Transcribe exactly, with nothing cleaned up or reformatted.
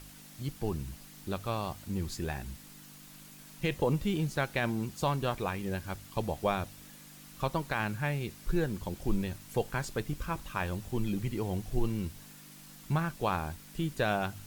ญี่ปุ่นแล้วก็นิวซีแลนด์เหตุผลที่ Instagram ซ่อนยอดไลค์เนี่ยนะครับเขาบอกว่าเขาต้องการให้เพื่อนของคุณเนี่ยโฟกัสไปที่ภาพถ่ายของคุณหรือวิดีโอของคุณมากกว่าที่จะ